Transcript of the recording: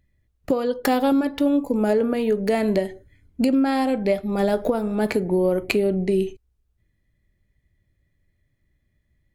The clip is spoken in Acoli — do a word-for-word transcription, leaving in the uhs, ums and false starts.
Pol kaka ma tung kumalo me Uganda gimaro dek malakwang ma kiguro ki odi.